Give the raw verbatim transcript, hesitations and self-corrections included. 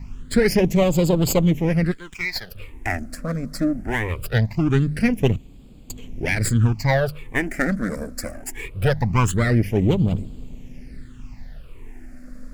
Choice Hotels has over seventy-four hundred locations and twenty-two brands, including Confidante, Radisson Hotels, and Cambria Hotels. Get the best value for your money.